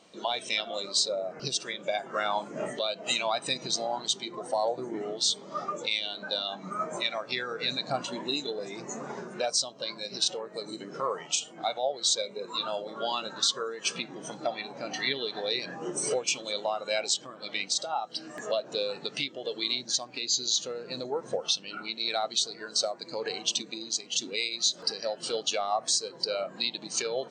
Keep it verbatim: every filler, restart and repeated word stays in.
my family's uh, history and background. But, you know, I think as long as people follow the rules and um, and are here in the country legally, that's something that historically we've encouraged. I've always said that, you know, we want to discourage people from coming to the country illegally, and fortunately a lot of that is currently being stopped. But the, the people that we need in some cases to, in the workforce, I mean, we need obviously here in South Dakota H two Bs, H two As to help fill jobs that uh, need to be filled.